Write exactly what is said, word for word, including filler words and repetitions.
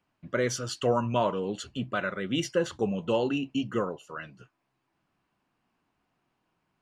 Empresa Storm Models y para revistas como Dolly y Girlfriend.